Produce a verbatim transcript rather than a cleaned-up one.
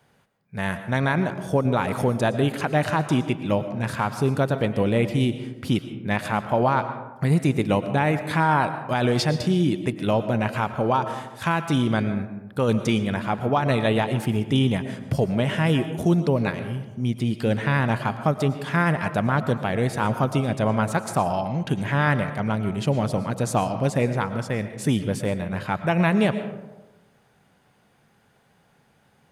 นะดังนั้นคนหลายคนจะได้ได้ค่า g ติดลบนะครับซึ่งก็จะเป็นตัวเลขที่ผิดนะครับเพราะว่าไม่ใช่ g ติดลบได้ค่า valuation ที่ติดลบนะครับเพราะว่าค่า g มันเกินจริงนะครับเพราะว่าในระยะ infinity เนี่ยผมไม่ให้หุ้นตัวไหนมี g เกินห้านะครับความจริงห้าเนี่ยอาจจะมากเกินไปด้วยซ้ำความจริงอาจจะประมาณสักสองถึงห้าเนี่ยกำลังอยู่ในช่วงเหมาะสมอาจจะ สองเปอร์เซ็นต์ สามเปอร์เซ็นต์ สี่เปอร์เซ็นต์ นะครับดังนั้นเนี่ย